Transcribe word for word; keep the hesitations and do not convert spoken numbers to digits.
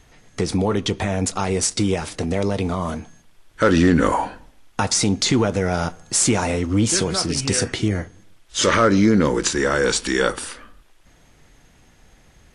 There's more to Japan's I S D F than they're letting on. How do you know? I've seen two other, uh, C I A resources disappear. So how do you know it's the I S D F?